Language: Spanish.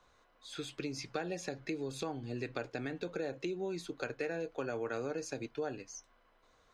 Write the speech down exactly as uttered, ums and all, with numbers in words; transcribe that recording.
Sus principales activos son el departamento creativo y su cartera de colaboradores habituales.